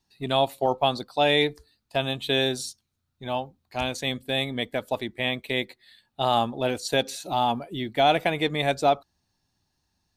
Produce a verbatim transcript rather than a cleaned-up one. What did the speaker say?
you know, four pounds of clay, ten inches, you know, kind of the same thing. Make that fluffy pancake. Um, let it sit. Um, you got to kind of give me a heads up.